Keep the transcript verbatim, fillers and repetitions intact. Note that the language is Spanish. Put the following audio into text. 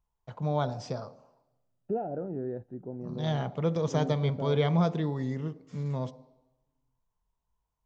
Estás como balanceado. Claro, yo ya estoy comiendo Ah, pero, o sea, en también esta... podríamos atribuir, no,